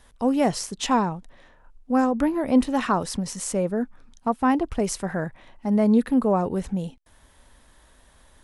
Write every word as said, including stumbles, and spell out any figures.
"Oh, yes, the child. Well, bring her into the house, Missus Savor. I'll find a place for her, and then you can go out with me."